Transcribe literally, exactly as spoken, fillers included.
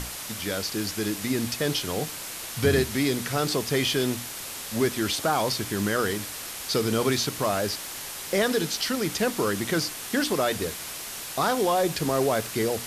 Suggest is that it be intentional, that it be in consultation with your spouse if you're married, so that nobody's surprised, and that it's truly temporary. Because here's what I did. I lied to my wife, Gail,